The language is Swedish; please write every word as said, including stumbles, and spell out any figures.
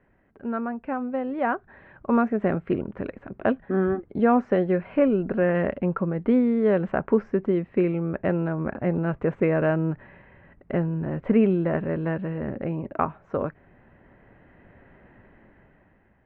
När man kan välja, om man ska se en film till exempel. Mm. Jag ser ju hellre en komedi eller så här positiv film än, än att jag ser en, en thriller eller en, ja så.